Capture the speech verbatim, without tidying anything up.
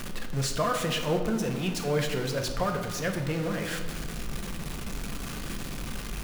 The starfish opens and eats oysters as part of its everyday life.